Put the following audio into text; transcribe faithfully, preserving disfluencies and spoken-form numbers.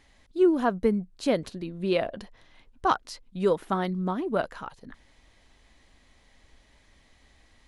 You have been gently reared, but you'll find my work hard enough.